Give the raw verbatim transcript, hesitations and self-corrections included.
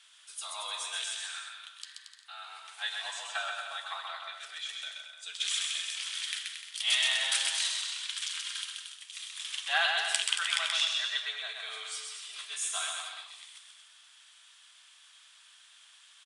It's always nice to have. Um, I also have my contact information there, so just in case. And that is pretty much everything that goes in this side.